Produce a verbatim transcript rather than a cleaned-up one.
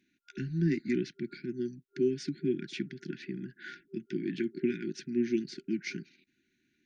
A my i rozpłakaną posłuchować się potrafimy — odpowiedział kulawiec, mrużąc oczy.